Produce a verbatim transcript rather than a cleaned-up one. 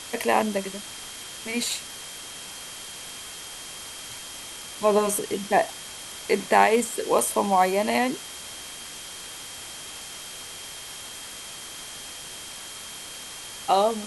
اكل عندك ده. ماشي. خلاص انت انت عايز وصفة معينة يعني؟ اه